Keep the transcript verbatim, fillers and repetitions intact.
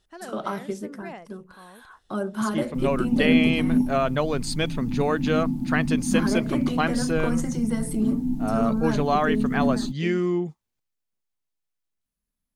तो Hello, आखिर से Madison काट Red, दो. he called. और Steve भारत from Notre कितनी तरफ Dame, दिखाई? uh, Nolan Smith from Georgia, Trenton Simpson Bharat from की तरफ कौन Clemson, सी चीज़ ऐसी है जो uh, भारत Ojolari की from तरफ L S U,